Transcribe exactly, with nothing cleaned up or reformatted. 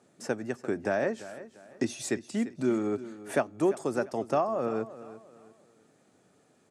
Ça veut dire que Daesh est susceptible de faire d'autres attentats euh,